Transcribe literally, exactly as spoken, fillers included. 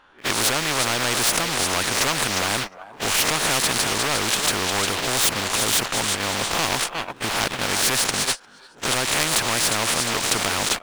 It was only when I made a stumble like a drunken man, or struck out into the road to avoid a horseman close upon me on the path, who had no existence, that I came to myself and looked about.